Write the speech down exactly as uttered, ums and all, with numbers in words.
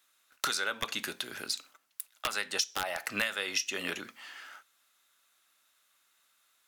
közelebb a kikötőhöz. Az egyes pályák neve is gyönyörű.